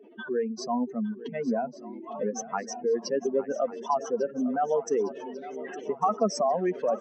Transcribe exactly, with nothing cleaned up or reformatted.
Spring song from Kenya. It is high-spirited with a positive melody. The hardcore song reflects